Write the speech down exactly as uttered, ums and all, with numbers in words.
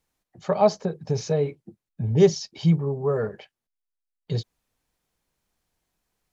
for us to, to say this Hebrew word